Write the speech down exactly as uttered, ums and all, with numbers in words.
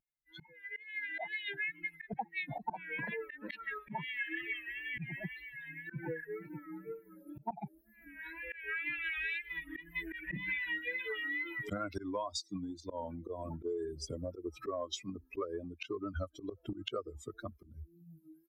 Apparently lost in these long gone days, their mother withdraws from the play, and the children have to look to each other for company.